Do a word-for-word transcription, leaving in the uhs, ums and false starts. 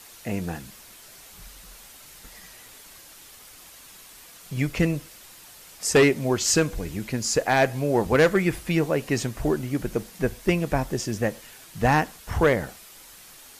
Amen. You can say it more simply. You can add more. Whatever you feel like is important to you. But the, the thing about this is that that prayer